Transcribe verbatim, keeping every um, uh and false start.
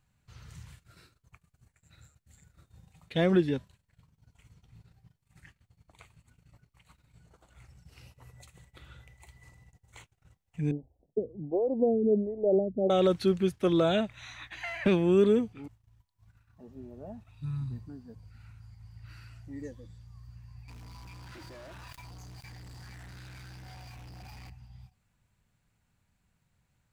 काय म्हणजे బోర్ బావిలో నీళ్ళు ఎలా పడాలో చూపిస్తున్నా ఊరు